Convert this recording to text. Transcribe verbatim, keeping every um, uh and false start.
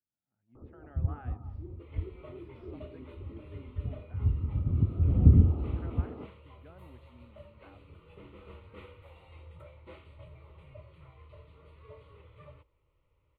You turn our lives into something completely invaluable. And our lives have begun with meaning and value.